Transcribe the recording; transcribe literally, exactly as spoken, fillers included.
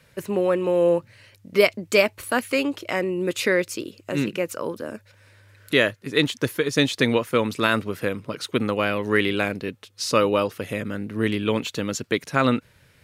with more and more de- depth, I think, and maturity as mm. he gets older. Yeah, it's, in- it's interesting what films land with him. Like Squid and the Whale really landed so well for him and really launched him as a big talent.